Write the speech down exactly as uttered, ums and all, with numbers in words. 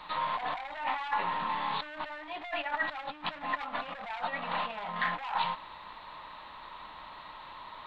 And that happens. So if anybody ever tells you you can come beat a Bowser, you can't. Watch.